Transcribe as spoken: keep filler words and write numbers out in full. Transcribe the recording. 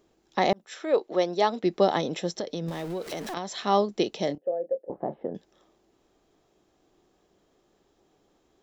I am thrilled when young people are interested in my work and ask how they can join the profession